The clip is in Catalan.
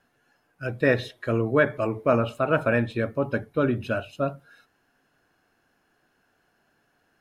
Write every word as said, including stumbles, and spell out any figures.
Atès que el web al qual es fa referència pot actualitzar-se.